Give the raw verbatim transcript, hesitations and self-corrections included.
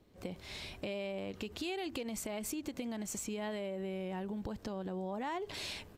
Eh, el que quiere, el que necesite, tenga necesidad de, de algún puesto laboral,